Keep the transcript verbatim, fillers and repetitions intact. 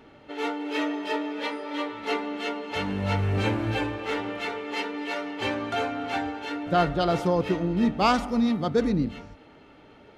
در جلسات عمومی بحث کنیم و ببینیم